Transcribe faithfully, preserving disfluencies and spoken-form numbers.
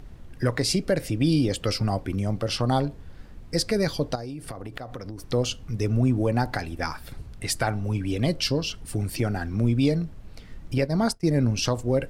Lo que sí percibí, y esto es una opinión personal, es que D J I fabrica productos de muy buena calidad. Están muy bien hechos, funcionan muy bien y además tienen un software